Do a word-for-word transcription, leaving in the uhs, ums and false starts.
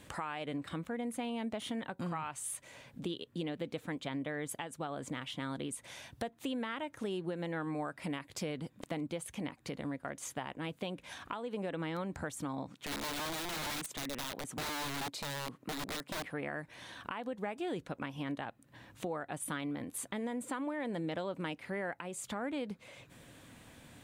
pride and comfort in saying ambition across mm-hmm. the, you know, the different genders as well as nationalities. But thematically, women are more connected than disconnected in regards to that. And I think I'll even go to my own personal journey. I started out was well into my working career. I would regularly put my hand up for assignments. And then somewhere in the middle of my career, I started